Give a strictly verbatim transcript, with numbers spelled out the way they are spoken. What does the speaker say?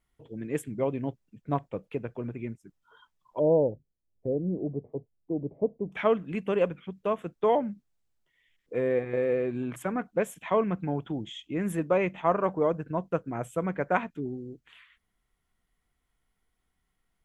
ومن اسمه بيقعد ينط يتنطط كده كل ما تيجي يمسك. اه فاهمني، وبتحط وبتحطه بتحاول ليه طريقه بتحطها في الطعم. آه، السمك بس تحاول ما تموتوش، ينزل بقى يتحرك ويقعد يتنطط مع السمكه تحت و...